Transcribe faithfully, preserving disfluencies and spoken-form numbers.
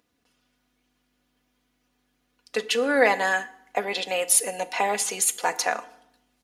The Juurena originates in the Paresis Plateau.